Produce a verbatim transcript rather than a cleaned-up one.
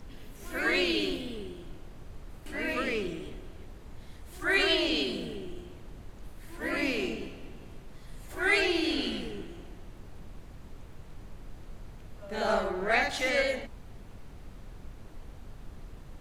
Free. Free. Free. Free. Free. The wretched